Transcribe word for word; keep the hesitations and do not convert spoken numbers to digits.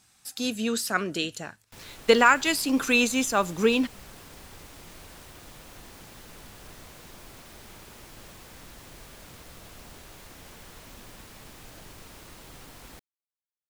give you some data. The largest increases of green